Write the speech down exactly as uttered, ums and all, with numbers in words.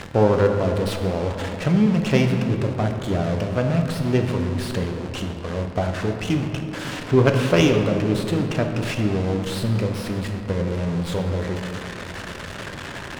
bordered by this wall, communicated with the backyard of an ex-livery stable keeper of bad repute, who had failed and who still kept a few old single-seated Berlins on the roof.